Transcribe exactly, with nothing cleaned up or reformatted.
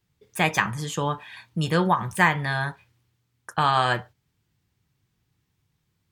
在讲的是说，你的网站呢，呃，